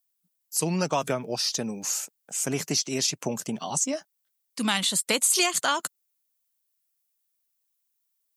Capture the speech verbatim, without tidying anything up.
Die Sonne geht ja im Osten auf. Vielleicht ist der erste Punkt in Asien? Du meinst das Tätzli echt angekommen?